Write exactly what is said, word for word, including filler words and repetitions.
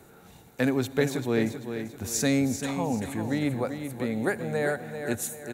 And it was basically the same tone. If you read what's being written there, it's